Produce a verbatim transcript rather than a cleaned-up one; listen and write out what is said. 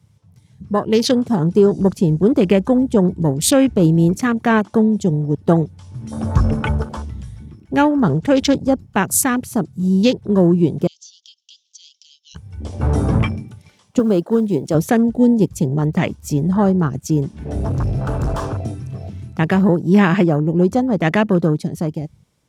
莫里遜強調，目前本地嘅公眾無需避免參加公眾活動。歐盟推出一百三十二億澳元嘅刺激經濟計劃。中美官員就新冠疫情問題展開罵戰。大家好，以下係由陸女真為大家報道詳細嘅